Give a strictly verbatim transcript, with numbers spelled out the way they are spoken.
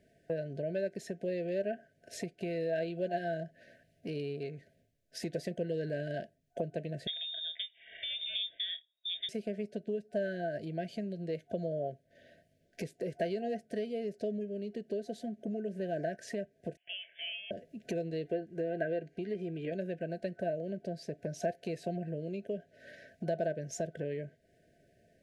de Andrómeda que se puede ver, si es que hay buena eh, situación con lo de la contaminación. No sé si has visto tú esta imagen donde es como que está lleno de estrellas y es todo muy bonito y todo eso son cúmulos de galaxias por... que donde deben haber miles y millones de planetas en cada uno, entonces pensar que somos los únicos da para pensar, creo yo.